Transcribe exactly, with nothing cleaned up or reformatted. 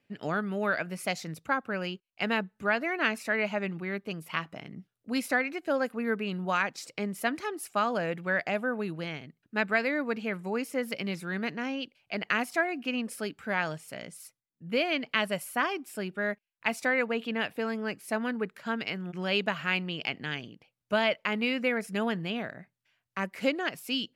or more of the sessions properly, and my brother and I started having weird things happen. We started to feel like we were being watched and sometimes followed wherever we went. My brother would hear voices in his room at night, and I started getting sleep paralysis. Then, as a side sleeper, I started waking up feeling like someone would come and lay behind me at night. But I knew there was no one there. I could not see